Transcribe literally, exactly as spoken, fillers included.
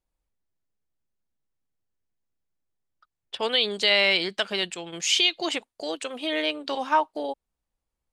저는 이제 일단 그냥 좀 쉬고 싶고 좀 힐링도 하고